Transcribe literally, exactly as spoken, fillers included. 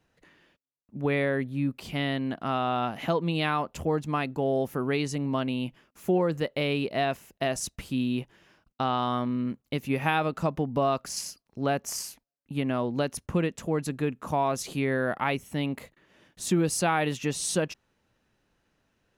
where you can uh, help me out towards my goal for raising money for the A F S P. Um, if you have a couple bucks, let's, you know, let's put it towards a good cause here. I think suicide is just such